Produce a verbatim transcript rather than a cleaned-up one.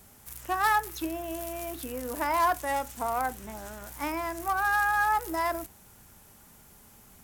Come choose you out a partner and one that'll